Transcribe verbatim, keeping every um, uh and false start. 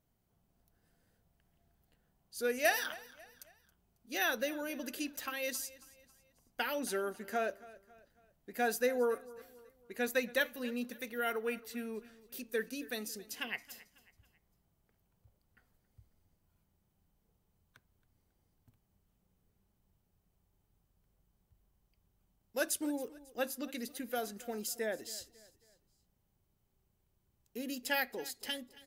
So yeah, yeah, they were able to keep Tyus Bowser because because they were because they definitely need to figure out a way to keep their defense intact. Let's move. Let's look at his two thousand twenty status. eighty tackles, ten,